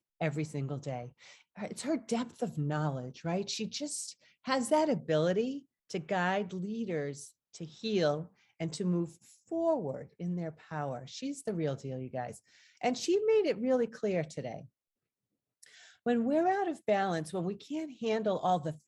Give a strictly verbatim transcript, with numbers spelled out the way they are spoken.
every single day. It's her depth of knowledge, right? She just has that ability to guide leaders to heal and to move forward in their power. She's the real deal, you guys. And she made it really clear today. When we're out of balance, when we can't handle all the